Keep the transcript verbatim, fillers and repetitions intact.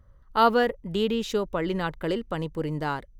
அவர் DD show பள்ளி நாட்களில் பணிபுரிந்தார்.